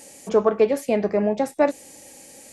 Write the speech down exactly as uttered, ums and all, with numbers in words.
Porque yo siento que muchas personas